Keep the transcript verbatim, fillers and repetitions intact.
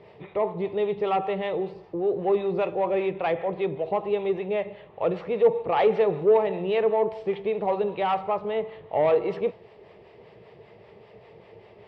TikTok जितने भी चलाते हैं उस वो वो यूजर को अगर ये ट्राइपॉड चाहिए, बहुत ही अमेजिंग है। और इसकी जो प्राइस है वो है नियर अबाउट सिक्सटीन थाउजेंड के आसपास में। और इसकी